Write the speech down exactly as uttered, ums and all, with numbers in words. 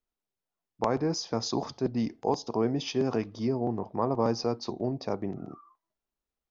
Beides versuchte die oströmische Regierung normalerweise zu unterbinden.